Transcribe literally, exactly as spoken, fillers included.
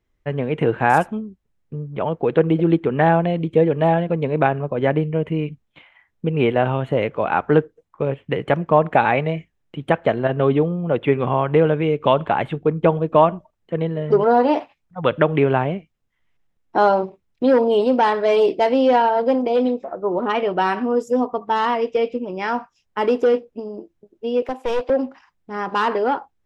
Là những cái thứ khác, giống như cuối tuần đi du lịch chỗ nào này, đi chơi chỗ nào này. Còn những cái bạn mà có gia đình rồi thì mình nghĩ là họ sẽ có áp lực để chăm con cái này, thì chắc chắn là nội dung nói chuyện của họ đều là về con cái, xung quanh chồng với con, cho nên là Đúng rồi đấy. nó bớt đồng đều lại ấy. Ờ, mình cũng nghĩ như bạn vậy, tại vì ờ, gần đây mình có rủ hai đứa bạn hồi xưa học cấp ba đi chơi chung với nhau, à đi chơi, ừ, đi cà phê chung, là ba đứa.